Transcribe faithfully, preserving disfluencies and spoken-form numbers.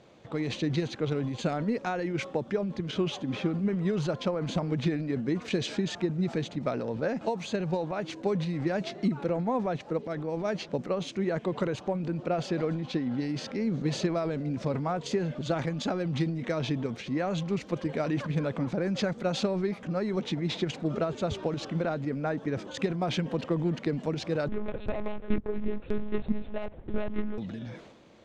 Jako jeszcze dziecko z rodzicami, ale już po piątym, szóstym, siódmym już zacząłem samodzielnie być przez wszystkie dni festiwalowe, obserwować, podziwiać i promować, propagować. Po prostu jako korespondent prasy rolniczej i wiejskiej wysyłałem informacje, zachęcałem dziennikarzy do przyjazdu, spotykaliśmy się na konferencjach prasowych, no i oczywiście współpraca z Polskim Radiem, najpierw z Kiermaszem pod Kogutkiem, Polskie Radio Warszawa i później przez dziesięć lat Lublin.